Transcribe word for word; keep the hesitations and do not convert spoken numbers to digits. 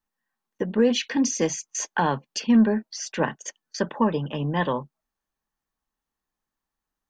The bridge consists of timber struts supporting a metal.